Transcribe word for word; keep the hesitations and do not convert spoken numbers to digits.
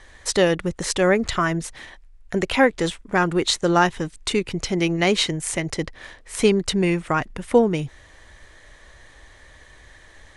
stirred with the stirring times, and the characters round which the life of two contending nations centred seemed to move right before me.